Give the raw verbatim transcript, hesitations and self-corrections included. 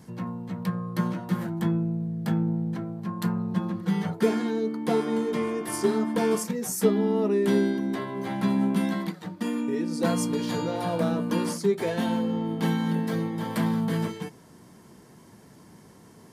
Как помириться после ссоры из-за смешного пустяка?